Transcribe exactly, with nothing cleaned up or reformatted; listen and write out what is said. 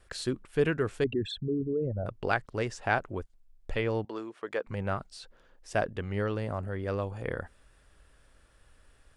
suit fitted her figure smoothly, and a black lace hat with pale blue forget-me-nots sat demurely on her yellow hair.